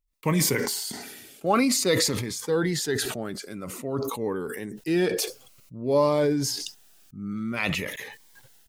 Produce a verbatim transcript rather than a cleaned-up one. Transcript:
twenty-six. twenty-six of his thirty-six points in the fourth quarter, and it was magic.